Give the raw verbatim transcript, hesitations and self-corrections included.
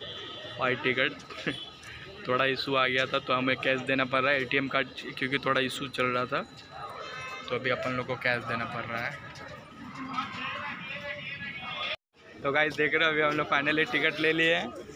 Five ticket थोड़ा issue आ गया था तो हमें कैश देना पड़ रहा है, एटीएम कार्ड क्योंकि थोड़ा इशू चल रहा था तो अभी अपन लोग को कैश देना पड़ रहा है। तो गाइस देख रहे हो अभी हम लोग फाइनली टिकट ले लिए हैं।